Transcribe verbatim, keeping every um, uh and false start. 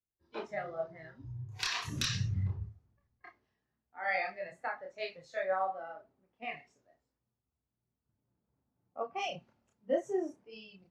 detail of him. All right, I'm going to stop the tape and show you all the mechanics of this. Okay, this is the